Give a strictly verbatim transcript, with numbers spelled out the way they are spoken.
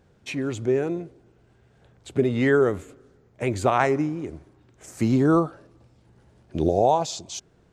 This year's been, it's been a year of anxiety and fear and loss and